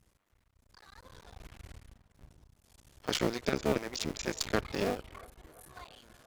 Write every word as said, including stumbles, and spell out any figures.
Taş öldükten sonra ne biçim bir ses çıkarttı ya?